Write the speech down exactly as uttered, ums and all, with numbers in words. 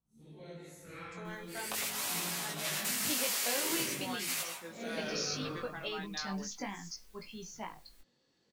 He had always believed that the sheep were able to understand what he said.